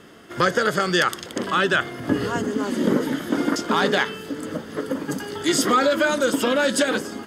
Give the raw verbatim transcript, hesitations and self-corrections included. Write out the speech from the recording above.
Baytar Efendi ya. Haydi. Haydi Nazım. Haydi. İsmail Efendi sonra içeriz.